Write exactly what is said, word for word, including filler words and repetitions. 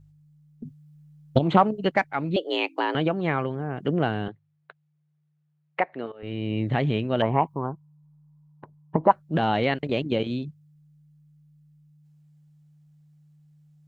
Ổng sống với cái cách ổng viết nhạc là nó giống nhau luôn á, đúng là cách người thể hiện qua lời hát luôn á. Nó chắc đời anh nó giản dị.